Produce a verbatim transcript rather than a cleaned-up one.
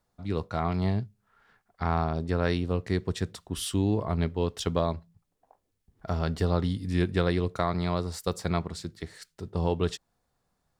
lokálně a dělají velký počet kusů, anebo třeba dělají, dělají lokálně, ale zase ta cena prostě těch, toho oblečení